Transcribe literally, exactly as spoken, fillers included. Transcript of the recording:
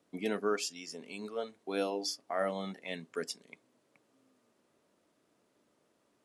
from universities in England, Wales, Ireland and Brittany.